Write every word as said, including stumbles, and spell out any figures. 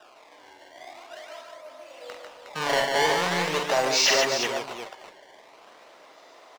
Наполненный летающий объект.